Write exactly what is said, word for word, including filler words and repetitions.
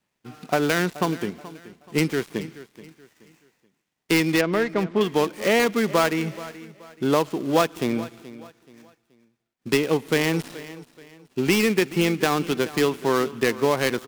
I learned something interesting. In the American football, everybody loves watching the offense leading the team down to the field for their go-ahead